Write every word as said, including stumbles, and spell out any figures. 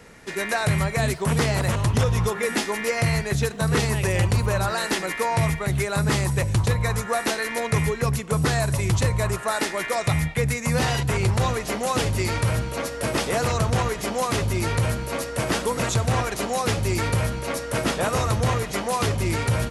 Andare magari conviene, io dico che ti conviene certamente, libera l'anima, il corpo e anche la mente, cerca di guardare il mondo con gli occhi più aperti, cerca di fare qualcosa che ti diverti, muoviti, muoviti, e allora muoviti, muoviti, comincia a muoverti, muoviti, e allora muoviti, muoviti.